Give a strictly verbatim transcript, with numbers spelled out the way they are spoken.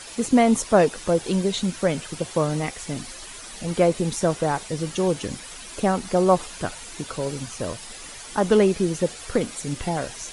This man spoke both English and French with a foreign accent, and gave himself out as a Georgian. Count Galofta, he called himself. I believe he was a prince in Paris.